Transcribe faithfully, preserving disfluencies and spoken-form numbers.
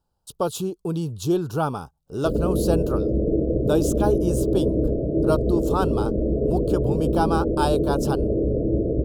त्यसपछि उनी jail drama Lucknow central, the sky is pink र तुफानमा मुख्य भूमिकामा आएका छन्।